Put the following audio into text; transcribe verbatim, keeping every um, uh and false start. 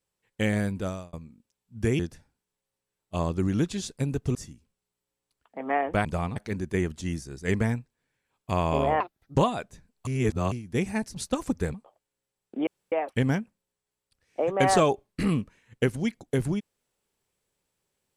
And um, they did uh, the religious and the political. Amen. Back in the day of Jesus. Amen. Uh, yeah. But they had some stuff with them. Yeah. Amen. Amen. And so if we if we